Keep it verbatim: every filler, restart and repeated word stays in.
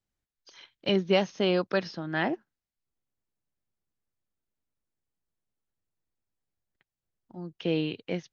Es de aseo personal. Ok, es